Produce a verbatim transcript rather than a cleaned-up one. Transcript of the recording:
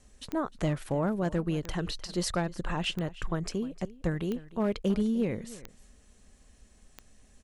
not, therefore, whether we attempt to describe the passion at twenty, at thirty, or at eighty years.